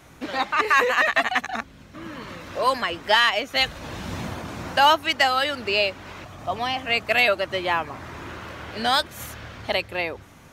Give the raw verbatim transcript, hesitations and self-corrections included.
Oh my God, ese toffee te doy un diez. ¿Cómo es? Recreo que te llama. Knox Recreo.